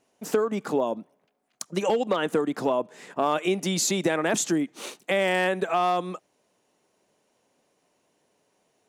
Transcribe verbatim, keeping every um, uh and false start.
thirty Club, the old nine thirty Club uh, in D C down on F Street. And um,